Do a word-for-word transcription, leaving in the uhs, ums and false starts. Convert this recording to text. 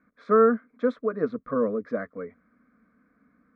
Sir, just what is a pearl exactly?